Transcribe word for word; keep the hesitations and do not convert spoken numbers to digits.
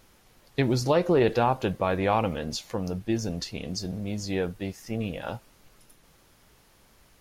It was likely adopted by the Ottomans from the Byzantines in Mysia, Bithynia.